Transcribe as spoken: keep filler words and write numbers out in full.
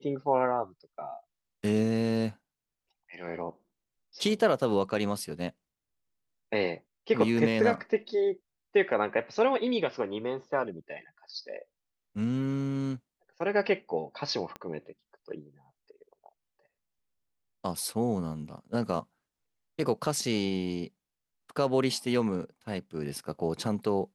Waiting for Alarm とか、えー、いろいろ。聞いたら多分わかりますよね。ええ。結構哲有名な。学的っていうかなんかやっぱそれも意味がすごい二面性あるみたいな歌詞で、うーん。それが結構歌詞も含めて聞くといいなっていうのがあって。あ、そうなんだ。なんか、結構歌詞、深掘りして読むタイプですか？こう、ちゃんと